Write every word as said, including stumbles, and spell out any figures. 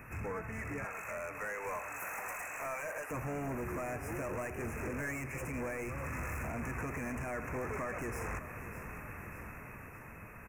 sport. Yeah, uh, very well. Uh, as a whole, the class felt like it was a very interesting way um, to cook an entire pork carcass.